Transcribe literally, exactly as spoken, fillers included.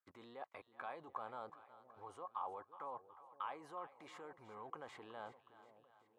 दिल्ल्या एक्काय दुकानांत म्हजो आवडटो आयझोड टी शर्ट मेळूंक नाशिल्ल्यान